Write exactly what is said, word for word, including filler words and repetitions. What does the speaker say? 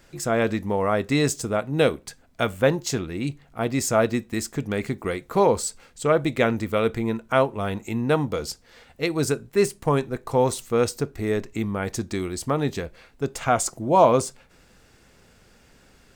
I added more ideas to that note. Eventually, I decided this could make a great course, so I began developing an outline in Numbers. It was at this point the course first appeared in my to-do list manager. The task was